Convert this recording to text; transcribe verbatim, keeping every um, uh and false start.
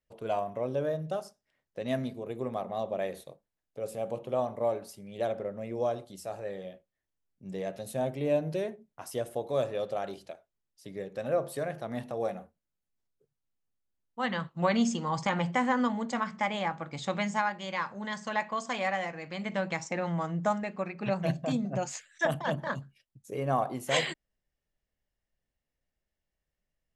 postulado a un rol de ventas, tenía mi currículum armado para eso. Pero si me he postulado a un rol similar, pero no igual, quizás de, de atención al cliente, hacía foco desde otra arista. Así que tener opciones también está bueno. Bueno, buenísimo. O sea, me estás dando mucha más tarea porque yo pensaba que era una sola cosa y ahora de repente tengo que hacer un montón de currículos distintos. Sí, no, y sabes